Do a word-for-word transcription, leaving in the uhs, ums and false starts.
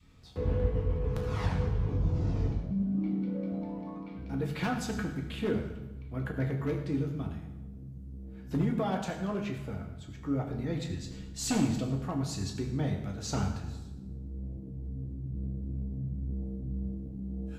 And if cancer could be cured, one could make a great deal of money. The new biotechnology firms, which grew up in the eighties, seized on the promises being made by the scientists.